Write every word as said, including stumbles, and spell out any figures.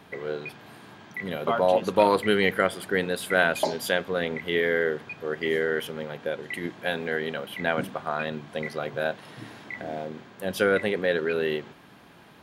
It was, you know, the ball the ball is moving across the screen this fast, and it's sampling here or here or something like that, or two, and or you know, now it's behind, things like that. Um, and so I think it made it really